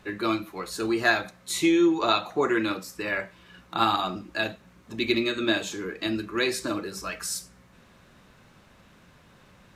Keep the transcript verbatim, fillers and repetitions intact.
they're going for. So we have two uh, quarter notes there um, at the beginning of the measure, and the grace note is like